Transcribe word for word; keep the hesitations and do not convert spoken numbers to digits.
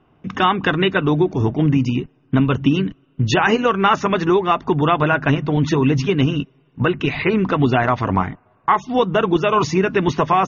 काम करने का लोगों को हुक्म दीजिए। नंबर तीन, जाहिल और ना समझ लोग आपको बुरा भला कहें तो उनसे उलझिए नहीं, बल्कि हिल्म का मुजाहरा फरमाएं। अफ़्व, दरगुजर और सीरत मुस्तफ़ा